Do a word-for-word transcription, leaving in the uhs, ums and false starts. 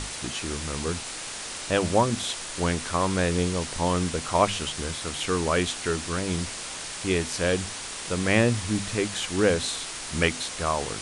that she remembered. At once, when commenting upon the cautiousness of Sir Leicester Grange, he had said, "The man who takes risks makes dollars."